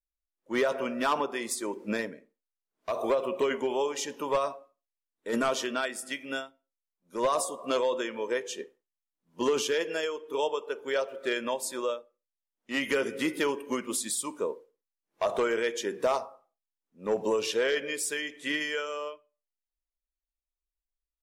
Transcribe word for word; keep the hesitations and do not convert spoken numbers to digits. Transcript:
която няма да й се отнеме. А когато той говореше това, една жена издигна глас от народа и му рече: блаженна е отробата, която те е носила, и гърдите, от които си сукал. А той рече: да, но блажени са и тия,